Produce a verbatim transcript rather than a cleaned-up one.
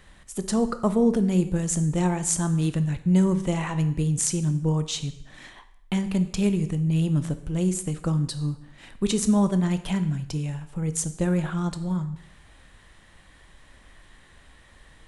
It's the talk of all the neighbors, and there are some even that know of their having been seen on board ship, and can tell you the name of the place they've gone to, which is more than I can, my dear, for it's a very hard one.